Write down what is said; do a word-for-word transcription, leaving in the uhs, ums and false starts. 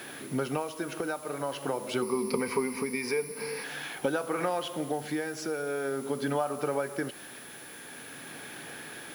Mas nós temos que olhar para nós próprios, é o que eu também fui, fui dizendo, olhar para nós com confiança, continuar o trabalho que temos.